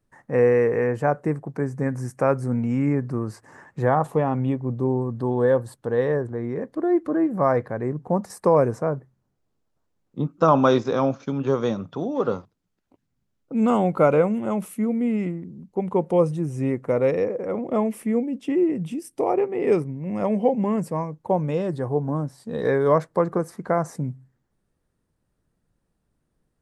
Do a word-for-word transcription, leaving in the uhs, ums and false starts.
eh, já teve com o presidente dos Estados Unidos, já foi amigo do, do Elvis Presley, é por aí, por aí vai, cara. Ele conta história, sabe? Então, mas é um filme de aventura? Não, cara, é um, é um filme, como que eu posso dizer, cara? É, é um, é um filme de, de história mesmo, não é um romance, é uma comédia, romance. É, eu acho que pode classificar assim.